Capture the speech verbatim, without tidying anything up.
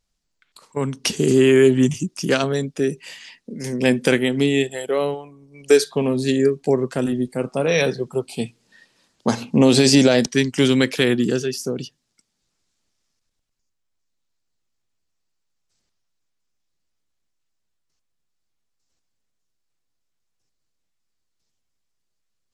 Con que definitivamente le entregué mi dinero a un desconocido por calificar tareas. Yo creo que, bueno, no sé si la gente incluso me creería esa historia.